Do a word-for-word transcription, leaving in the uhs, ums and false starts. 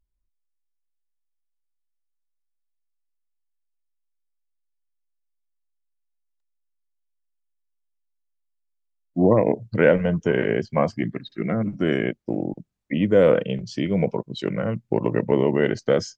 Wow, realmente es más que impresionante tu vida en sí como profesional. Por lo que puedo ver, estás